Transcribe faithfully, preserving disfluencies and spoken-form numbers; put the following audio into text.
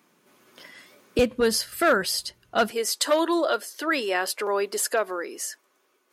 It was first of his total of three asteroid discoveries.